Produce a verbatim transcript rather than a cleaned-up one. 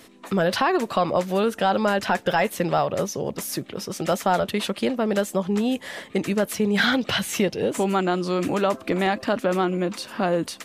meine Tage bekommen, obwohl es gerade mal Tag dreizehn war oder so des Zykluses. Und das war natürlich schockierend, weil mir das noch nie in über zehn Jahren passiert ist. Wo man dann so im Urlaub gemerkt hat, wenn man mit halt